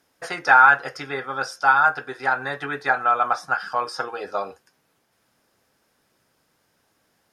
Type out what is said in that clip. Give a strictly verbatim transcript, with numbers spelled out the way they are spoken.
Gall ei dad etifeddodd ystâd y buddiannau diwydiannol a masnachol sylweddol.